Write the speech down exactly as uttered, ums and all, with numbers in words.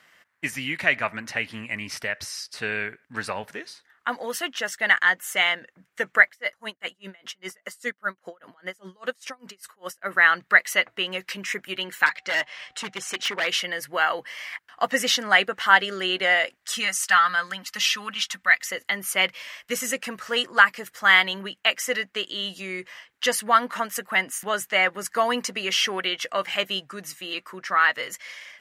Is the U K government taking any steps to resolve this? I'm also just going to add, Sam, the Brexit point that you mentioned is a super important one. There's a lot of strong discourse around Brexit being a contributing factor to this situation as well. Opposition Labour Party leader Keir Starmer linked the shortage to Brexit and said, this is a complete lack of planning. We exited the E U. Just one consequence was there was going to be a shortage of heavy goods vehicle drivers.